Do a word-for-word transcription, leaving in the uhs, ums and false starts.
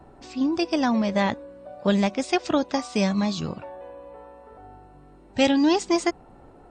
a fin de que la humedad con la que se frota sea mayor. Pero no es necesario